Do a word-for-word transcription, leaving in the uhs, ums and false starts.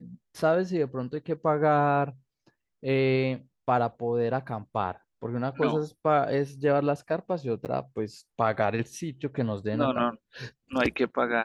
¿Sabes si de pronto hay que pagar eh, para poder acampar? Porque una cosa No, es, pa- es llevar las carpas y otra, pues, pagar el sitio que nos den a no, no, no hay que pagar.